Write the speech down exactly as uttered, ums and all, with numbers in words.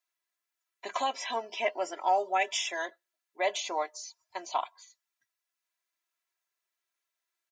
The club's home kit was an all-white shirt, red shorts, and socks.